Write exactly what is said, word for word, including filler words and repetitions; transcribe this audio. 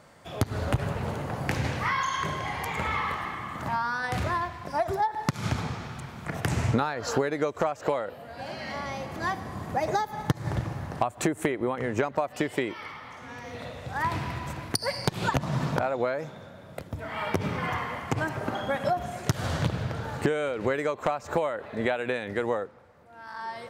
Right, left, right, left. Nice, way to go cross court. Right, left, right, left. Off two feet, we want you to jump off two feet. Right, left, left. That away. Left, right, left. Good, way to go cross court. You got it in, good work. Right,